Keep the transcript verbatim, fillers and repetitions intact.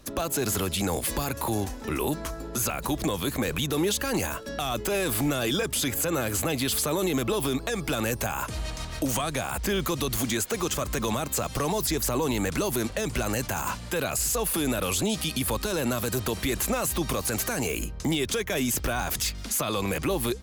spacer z rodziną w parku lub zakup nowych mebli do mieszkania. A te w najlepszych cenach znajdziesz w salonie meblowym M-Planeta. Uwaga! Tylko do dwudziestego czwartego marca promocje w salonie meblowym M-Planeta. Teraz sofy, narożniki i fotele nawet do piętnaście procent taniej. Nie czekaj i sprawdź! Salon meblowy